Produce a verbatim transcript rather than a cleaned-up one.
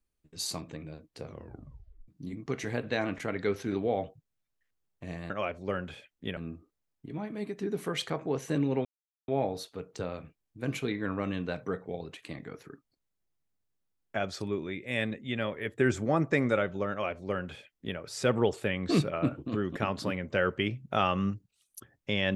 is something that uh, you can put your head down and try to go through the wall. And oh, I've learned, you know, you might make it through the first couple of thin little walls, but uh, eventually you're going to run into that brick wall that you can't go through. Absolutely. And, you know, if there's one thing that I've learned, oh, I've learned, you know, several things uh, through counseling and therapy. Um, and